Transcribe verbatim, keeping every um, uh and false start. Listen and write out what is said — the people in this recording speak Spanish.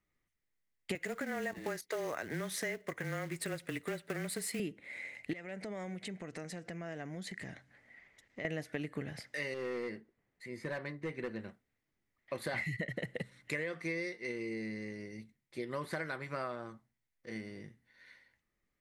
Que creo que no le han puesto, no sé, porque no han visto las películas, pero no sé si le habrán tomado mucha importancia al tema de la música en las películas. Eh, sinceramente creo que no. O sea, creo que, eh, que no usaron la misma... eh,